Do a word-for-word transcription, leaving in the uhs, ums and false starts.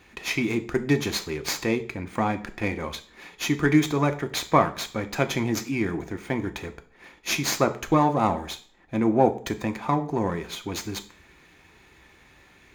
She ate prodigiously of steak and fried potatoes. She produced electric sparks by touching his ear with her fingertip. She slept twelve hours, and awoke to think how glorious was this